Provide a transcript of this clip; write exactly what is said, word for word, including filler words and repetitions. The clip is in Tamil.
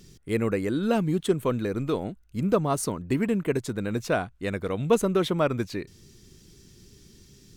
என்னோட எல்லா மியூச்சுவல் ஃபண்ட்ல இருந்தும் இந்த மாசம் டிவிடெண்ட் கிடைச்சத நினைச்சா எனக்கு ரொம்ப சந்தோஷமா இருந்துச்சு.